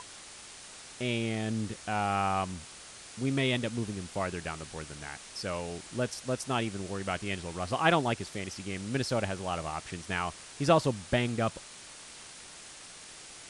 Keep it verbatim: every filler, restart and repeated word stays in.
and um, we may end up moving him farther down the board than that. So let's let's not even worry about D'Angelo Russell. I don't like his fantasy game. Minnesota has a lot of options now. He's also banged up